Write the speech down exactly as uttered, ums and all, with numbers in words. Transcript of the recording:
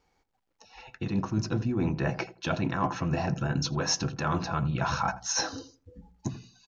It includes a viewing deck jutting out from the headlands west of downtown Yachats.